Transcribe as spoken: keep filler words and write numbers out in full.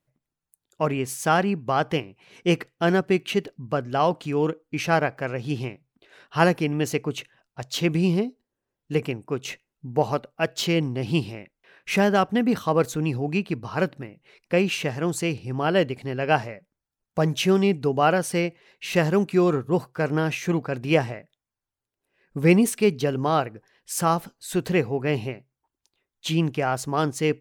और ये सारी बातें एक अनपेक्षित बदलाव की ओर इशारा कर रही हैं। हालांकि इनमें से कुछ अच्छे भी हैं, लेकिन कुछ बहुत अच्छे नहीं हैं। शायद आपने भी खबर सुनी होगी कि भारत में कई शहरों से हिमालय दिखने लगा है। पंछियों ने दोबारा से शहरों की ओर रुख करना शुरू कर दिया है। वेनिस के जलमार्ग साफ सुथरे हो गए हैं। चीन के आसमान से